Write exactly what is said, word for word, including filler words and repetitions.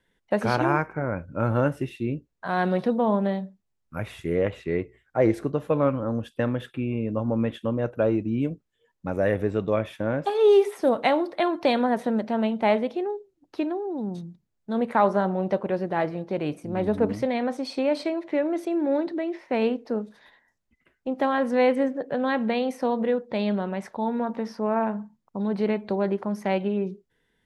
Você assistiu? Caraca, aham, assisti. Ah, muito bom, né? Achei, achei. Ah, isso que eu tô falando. É uns temas que normalmente não me atrairiam, mas aí às vezes eu dou a chance. É isso. É um, é um tema nessa também tese que não, que não, não me causa muita curiosidade e interesse. Mas eu fui pro Uhum. cinema assistir e achei um filme, assim, muito bem feito. Então, às vezes, não é bem sobre o tema, mas como a pessoa, como o diretor ali consegue.